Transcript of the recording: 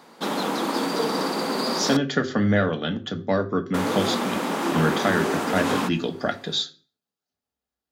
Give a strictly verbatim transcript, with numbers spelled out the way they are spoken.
Senator from Maryland to Barbara Mikulski, and retired to private legal practice.